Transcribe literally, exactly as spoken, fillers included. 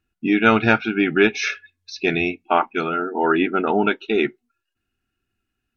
You don't have to be rich, skinny, popular, or even own a cape.